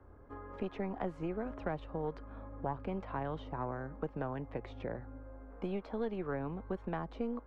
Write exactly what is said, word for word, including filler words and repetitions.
featuring a zero-threshold walk-in tile shower with Moen fixture. The utility room with matching